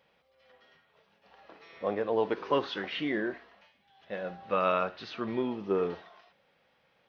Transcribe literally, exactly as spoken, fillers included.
I'll get a little bit closer here. Have uh, just removed the